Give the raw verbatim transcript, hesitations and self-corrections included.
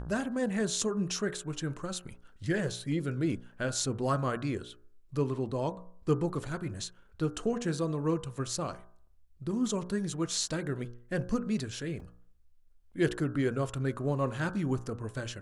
That man has certain tricks which impress me. Yes, even me, has sublime ideas. The little dog, the book of happiness, the torches on the road to Versailles. Those are things which stagger me and put me to shame. It could be enough to make one unhappy with the profession.